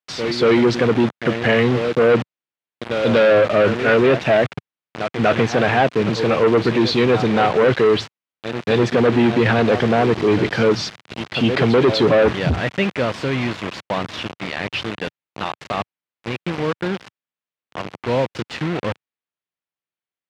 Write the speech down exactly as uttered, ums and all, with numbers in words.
so he was going to be preparing for the, uh, an early attack. Nothing's going to happen. He's going to overproduce units and not workers. Then he's going to be behind economically because he committed too hard. Yeah, I think uh, Soyuz's response should be actually to not stop making workers. Um, go up to two or